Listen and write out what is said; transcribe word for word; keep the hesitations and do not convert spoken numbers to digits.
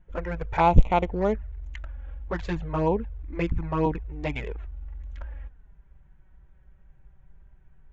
under the path category, where it says mode, make the mode negative.